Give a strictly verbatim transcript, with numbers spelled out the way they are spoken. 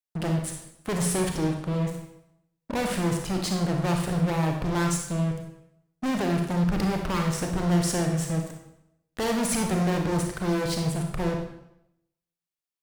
gates for the safety of both. Orpheus teaching the rough and raw Pelasgian, neither of them putting a price upon their services. There we see the noblest creations of Pope.